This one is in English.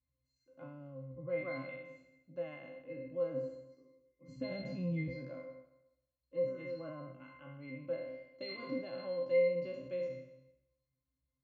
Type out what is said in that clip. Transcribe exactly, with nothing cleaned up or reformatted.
um, rape case that it was seventeen years ago is, is what I'm, I'm reading. But they went through that whole thing and just basically